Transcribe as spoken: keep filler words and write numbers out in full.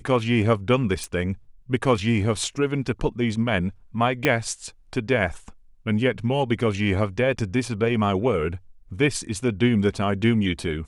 because ye have done this thing, because ye have striven to put these men, my guests, to death, and yet more because ye have dared to disobey my word, this is the doom that I doom you to.